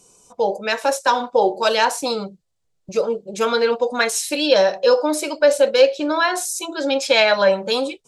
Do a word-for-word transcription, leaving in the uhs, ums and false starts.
Um pouco, me afastar um pouco, olhar assim de, um- de uma maneira um pouco mais fria, eu consigo perceber que não é simplesmente ela, entende?